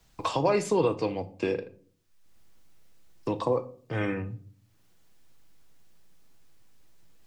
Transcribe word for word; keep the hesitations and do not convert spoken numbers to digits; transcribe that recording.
かわいそうだと思って、そう、かわい、うん。